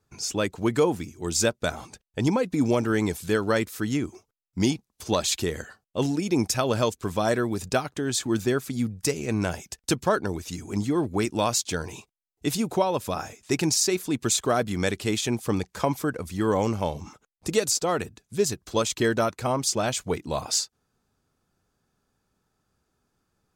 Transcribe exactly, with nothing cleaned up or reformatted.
like Wegovy or Zepbound, and you might be wondering if they're right for you. Meet PlushCare, a leading telehealth provider with doctors who are there for you day and night to partner with you in your weight loss journey. If you qualify, they can safely prescribe you medication from the comfort of your own home. To get started, visit plushcare.com slash weight loss.